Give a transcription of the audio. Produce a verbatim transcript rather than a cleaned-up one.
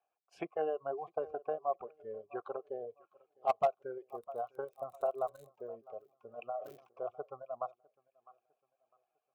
sí que me gusta ese tema porque yo creo que aparte de que te hace descansar la mente y te, tenerla, te hace tenerla más